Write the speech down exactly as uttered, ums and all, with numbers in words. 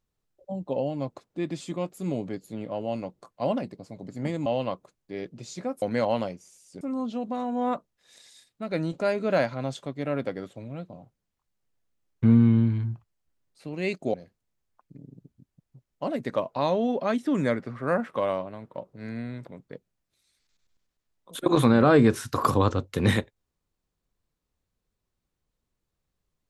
なんか合わなくて、で、しがつも別に合わなく、合わないっていうか、その別に目も合わなくて、で、しがつも目合わないっす。その序盤は、なんかにかいぐらい話しかけられたけど、そんぐらいかな。うーん。それ以降ね、合わないっていうか、青、合いそうになるとフラるから、なんか、うーんと思って。それこそね、来月とかはだってね、